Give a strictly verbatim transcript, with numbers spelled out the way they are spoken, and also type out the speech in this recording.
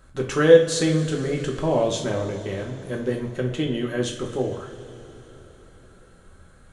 The tread seemed to me to pause now and again, and then continue as before.